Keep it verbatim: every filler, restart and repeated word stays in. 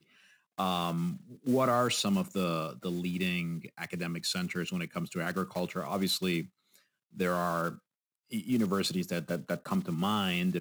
Um, what are some of the the leading academic centers when it comes to agriculture? Obviously, there are universities that that, that come to mind.